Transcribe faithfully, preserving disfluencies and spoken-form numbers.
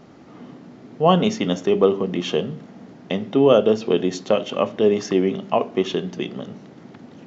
One is in a stable condition, and two others were discharged after receiving outpatient treatment.